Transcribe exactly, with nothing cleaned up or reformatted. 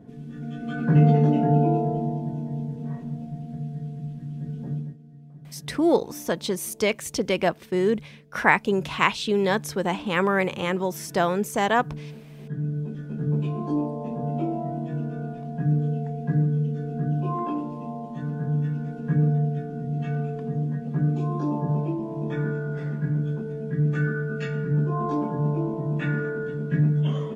Tools such as sticks to dig up food, cracking cashew nuts with a hammer and anvil stone setup,